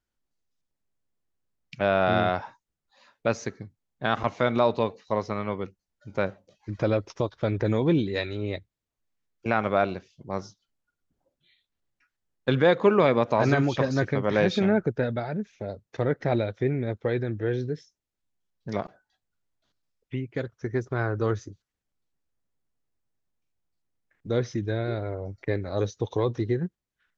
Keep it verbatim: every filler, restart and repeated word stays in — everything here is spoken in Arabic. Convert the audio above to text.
مم. آه بس كده. يعني حرفيا لا أطاق، خلاص أنا نوبل. انت. انت لا تطاق فانت نوبل يعني ايه يعني؟ لا أنا بألف بهزر. الباقي كله هيبقى انا تعظيم مك... انا شخصي كنت حاسس فبلاش ان انا يعني. كنت بعرف، اتفرجت على فيلم برايد اند بريجديس. لا. في كاركتر اسمها دارسي. دارسي ده كان ارستقراطي كده،